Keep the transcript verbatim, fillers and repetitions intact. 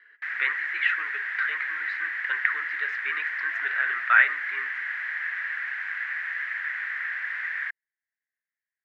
Wenn Sie sich schon betrinken müssen, dann tun Sie das wenigstens mit einem Wein, den Sie...